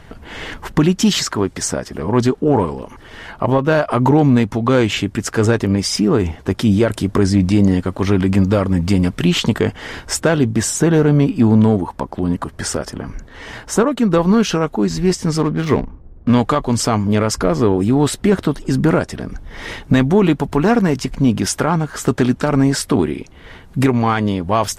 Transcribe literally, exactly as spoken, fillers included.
В политического писателя, вроде Оруэлла, обладая огромной пугающей предсказательной силой, такие яркие произведения, как уже легендарный «День опричника», стали бестселлерами и у новых поклонников писателя. Сорокин давно и широко известен за рубежом. Но, как он сам мне рассказывал, его успех тут избирателен. Наиболее популярны эти книги в странах с тоталитарной историей. В Германии, в Австрии,